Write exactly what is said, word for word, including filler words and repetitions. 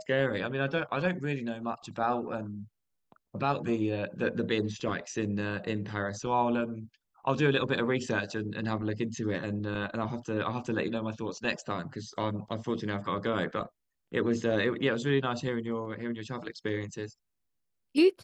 scary. I mean, I don't I don't really know much about um about the uh, the the bin strikes in uh, in Paris. So I'll um I'll do a little bit of research and, and have a look into it, and uh, and I'll have to I'll have to let you know my thoughts next time because I'm unfortunately I've got to go. But it was uh, it, yeah, it was really nice hearing your hearing your travel experiences. You